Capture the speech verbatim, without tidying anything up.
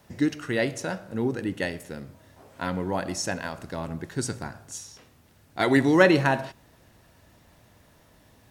good creator and all that he gave them, and were rightly sent out of the garden because of that. Uh, we've already had